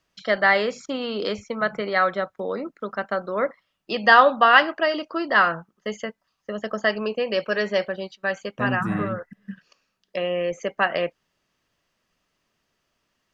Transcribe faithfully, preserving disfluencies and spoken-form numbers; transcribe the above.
que é dar esse, esse material de apoio para o catador e dar um bairro para ele cuidar. Não sei se, se você consegue me entender. Por exemplo, a gente vai separar Entendi. por... É, separ, é,